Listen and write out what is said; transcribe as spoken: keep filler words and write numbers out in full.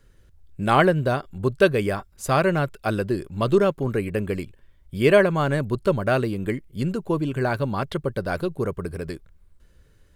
நாளந்தா, புத்த கயா, சாரநாத் அல்லது மதுரா போன்ற இடங்களில் ஏராளமான புத்த மடாலயங்கள் இந்து கோவில்களாக மாற்றப்பட்டதாக கூறப்படுகிறது.